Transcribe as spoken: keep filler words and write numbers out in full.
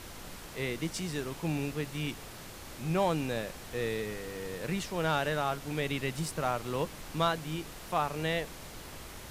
eh, decisero comunque di non eh, risuonare l'album e riregistrarlo, ma di farne